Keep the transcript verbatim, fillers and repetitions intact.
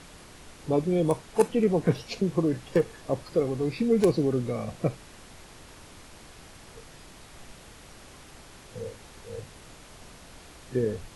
나중에 막 껍질이 벗겨질 정도로 이렇게 아프더라고. 너무 힘을 줘서 그런가. 네, 네. 네.